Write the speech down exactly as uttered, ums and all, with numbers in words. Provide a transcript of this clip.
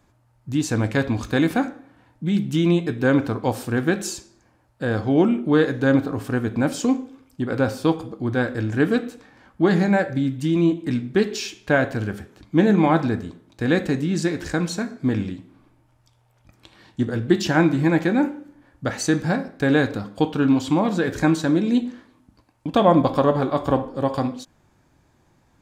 دي سمكات مختلفة، بيديني الدايمتر اوف ريفيتس هول والدايمتر اوف ريفيت نفسه، يبقى ده الثقب وده الريفيت، وهنا بيديني البيتش بتاعت الريفيت. من المعادلة دي تلاتة دي زائد خمسة ملي، يبقى البيتش عندي هنا كده بحسبها تلاتة قطر المسمار زائد خمسة ملي، وطبعا بقربها الأقرب رقم